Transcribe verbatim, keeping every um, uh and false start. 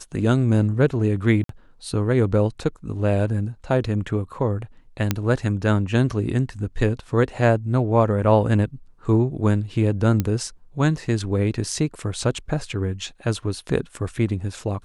The young men readily agreed. So Reubel took the lad and tied him to a cord, and let him down gently into the pit, for it had no water at all in it, who, when he had done this, went his way to seek for such pasturage as was fit for feeding his flock.